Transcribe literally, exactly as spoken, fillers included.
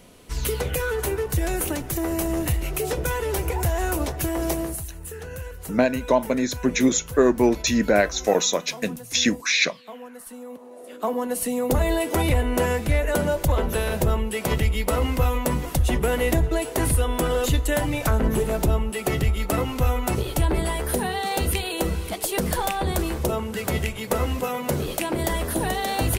Keep it going, baby, just like that. Get your body like an hourglass. Many companies produce herbal tea bags for such infusion. I wanna see you wine like Rihanna, get all up on the bum diggy diggy bum bum. She burn it up like the summer. She turn me on with a bum diggy diggy bum bum. You got me like crazy, got you calling me bum diggy diggy bum bum. You got me like crazy.